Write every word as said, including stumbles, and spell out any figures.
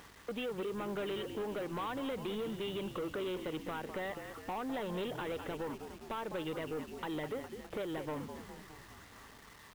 புதிய உரிமங்களில் உங்கள் மாநில டிஎம்பியின் கொள்கையை சரிபார்க்க ஆன்லைனில் அழைக்கவும், பார்வையிடவும் அல்லது செல்லவும்.